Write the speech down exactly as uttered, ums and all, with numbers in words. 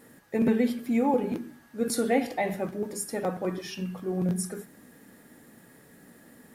Im Bericht Fiori wird zu Recht ein Verbot des therapeutischen Klonens gefordert.